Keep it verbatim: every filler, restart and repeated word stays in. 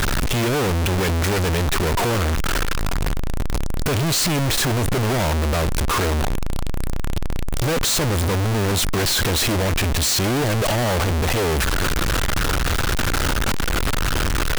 he owned when driven into a corner. But he seemed to have been wrong about the crew. That some of them were as brisk as he wanted to see, and all had behaved.